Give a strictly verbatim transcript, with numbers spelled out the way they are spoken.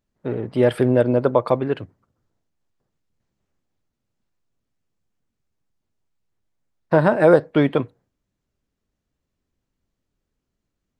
Ee, diğer filmlerine de bakabilirim. Hı hı, evet duydum.